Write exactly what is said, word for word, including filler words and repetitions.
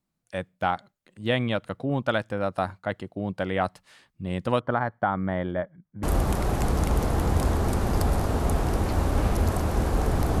että jengi, jotka kuuntelette tätä, kaikki kuuntelijat, niin te voitte lähettää meille